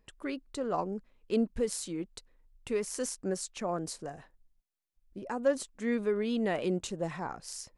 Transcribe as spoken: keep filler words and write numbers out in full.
creaked along in pursuit to assist Miss Chancellor. The others drew Verena into the house.